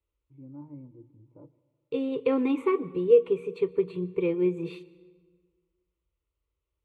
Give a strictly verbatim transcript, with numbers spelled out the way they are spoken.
Vindo a renda, assim, sabe? E eu nem sabia que esse tipo de emprego existia.